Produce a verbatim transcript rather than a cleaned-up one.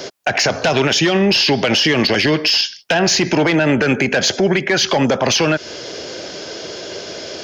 Acceptar donacions, subvencions o ajuts, tant si provenen d'entitats públiques com de persones...